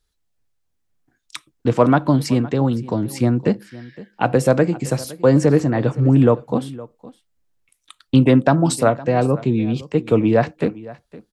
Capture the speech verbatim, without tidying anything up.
de forma consciente o inconsciente, a pesar de que quizás pueden ser escenarios muy locos, intenta mostrarte algo que viviste, que olvidaste,